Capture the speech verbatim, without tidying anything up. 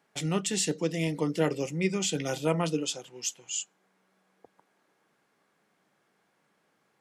Por las noches se pueden encontrar dormidos en las ramas de los arbustos.